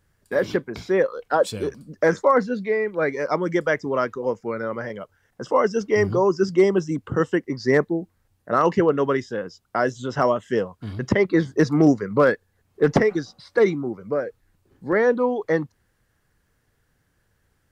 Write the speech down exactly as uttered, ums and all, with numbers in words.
that ship is sailing. I, as far as this game, like I'm gonna get back to what I called for, and then I'm gonna hang up. As far as this game mm-hmm. goes, this game is the perfect example, and I don't care what nobody says. I, it's just how I feel. Mm-hmm. The tank is is moving, but the tank is steady moving. But Randall and